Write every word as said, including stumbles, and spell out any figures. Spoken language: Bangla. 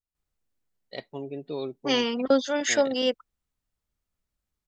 এখন কিন্তু ওরকম হুম, নজরুল আহ, সঙ্গীত।